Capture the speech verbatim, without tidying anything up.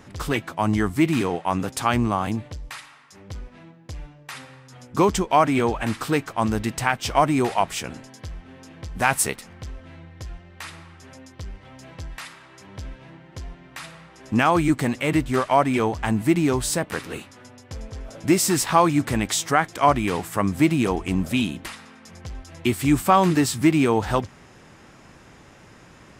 click on your video on the timeline. Go to Audio and click on the Detach Audio option. That's it. Now you can edit your audio and video separately. This is how you can extract audio from video in Veed. If you found this video helpful,